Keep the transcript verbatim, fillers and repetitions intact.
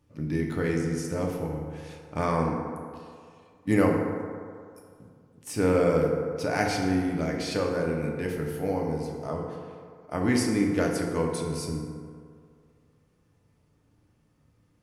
and did crazy stuff or, um, you know, to to actually like show that in a different form is, I, I recently got to go to some